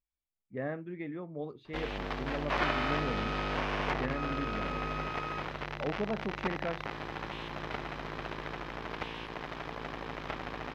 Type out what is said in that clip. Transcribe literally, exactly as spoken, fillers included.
Genel müdür geliyor, mol şey yapıyor. Senin Allah'tan dinlemiyorum. Genel müdür yani. O kadar çok şeyini karşı.